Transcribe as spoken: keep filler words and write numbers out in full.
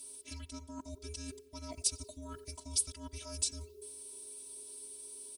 Every door opened it, went out into the court, and closed the door behind him.